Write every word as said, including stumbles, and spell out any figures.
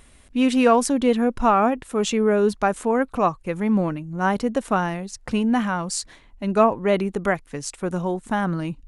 Beauty also did her part, for she rose by four o'clock every morning, lighted the fires, cleaned the house, and got ready the breakfast for the whole family.